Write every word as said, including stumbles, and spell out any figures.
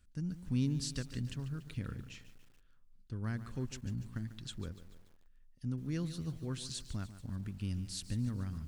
Then the queen stepped into her carriage, the rag coachman cracked his whip, and the wheels of the horse's platform began spinning around.